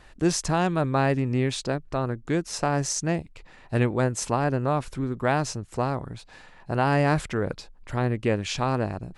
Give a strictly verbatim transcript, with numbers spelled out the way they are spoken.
This time a mighty near stepped on a good-sized snake, and it went sliding off through the grass and flowers, and I after it, trying to get a shot at it.